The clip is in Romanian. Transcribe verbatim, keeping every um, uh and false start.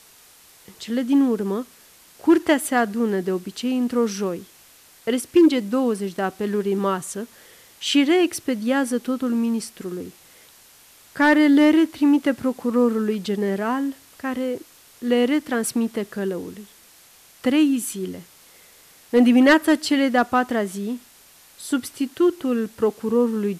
În cele din urmă, curtea se adună de obicei într-o joi, respinge douăzeci de apeluri în masă și reexpediază totul ministrului, care le retrimite procurorului general, care le retransmite călăului. Trei zile. În dimineața celei de-a patra zi, substitutul procurorului